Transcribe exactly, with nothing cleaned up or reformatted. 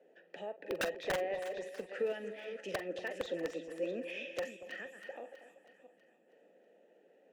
Pop über Jazz bis zu Chören, die dann klassische Musik singen, das passt auch